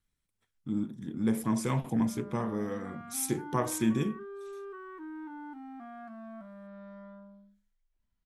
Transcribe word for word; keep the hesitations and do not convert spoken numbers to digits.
Les Français ont commencé par, euh, c- par céder.